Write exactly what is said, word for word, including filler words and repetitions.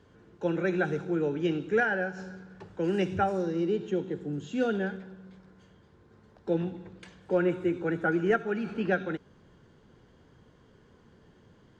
con reglas de juego bien claras, con un Estado de Derecho que funciona, con, con, este, con estabilidad política, con